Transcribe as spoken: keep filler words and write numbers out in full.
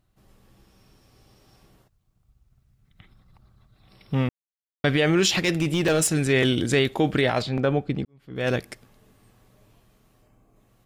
مم. ما بيعملوش حاجات جديدة مثلا زي ال- زي كوبري، عشان ده ممكن يكون في بالك.